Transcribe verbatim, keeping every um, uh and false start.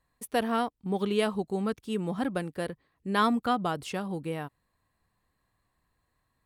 اس طرح مغلیہ حکومت کی مہر بن کر نام کا بادشاہ ہو گیا ۔